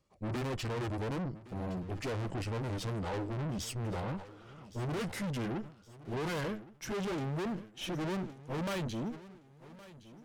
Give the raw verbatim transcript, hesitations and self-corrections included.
올해나 지난해보다는 어, 높지 않을 것이라는 예상이 나오고는 있습니다. 오늘의 퀴즈, 올해 최저 임금 시급은 얼마인지